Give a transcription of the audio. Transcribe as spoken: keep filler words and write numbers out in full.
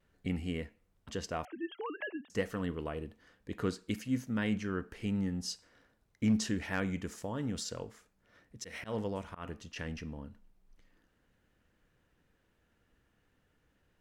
in here just after this one, and it's definitely related, because if you've made your opinions into how you define yourself, it's a hell of a lot harder to change your mind.